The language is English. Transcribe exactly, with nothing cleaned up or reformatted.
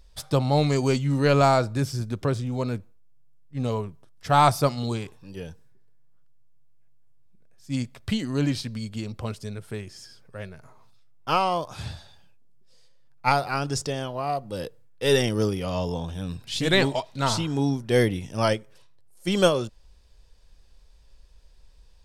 the moment where you realize this is the person you want to, you know, try something with. Yeah. See, Pete really should be getting punched in the face right now. I don't, I, I understand why, but it ain't really all on him. She it ain't. Moved, nah. She moved dirty, and like females.